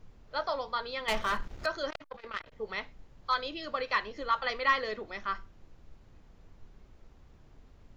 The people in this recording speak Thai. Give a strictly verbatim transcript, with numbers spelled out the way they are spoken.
แล้วตกลงตอนนี้ยังไงคะก็คือให้โทรไปใหม่ถูกไหมตอนนี้ที่คือบริการนี้คือรับอะไรไม่ได้เลยถูกไหมคะ